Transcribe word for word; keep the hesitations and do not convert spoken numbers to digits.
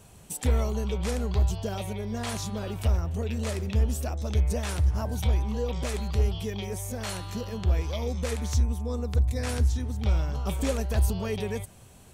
This girl in the winter of two thousand nine, she mighty fine, pretty lady, made me stop on the dime. I was waiting, little baby didn't give me a sign. Couldn't wait, oh baby, she was one of a kind, she was mine. I feel like that's the way that it's